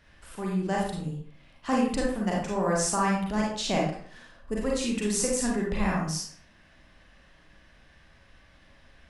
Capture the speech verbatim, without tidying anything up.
before you left me, how you took from that drawer a signed blank check with which you drew six hundred pounds.